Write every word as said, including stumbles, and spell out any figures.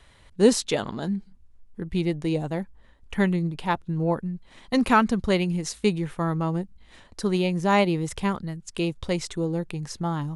"This gentleman," repeated the other, turning to Captain Wharton, and contemplating his figure for a moment, till the anxiety of his countenance gave place to a lurking smile.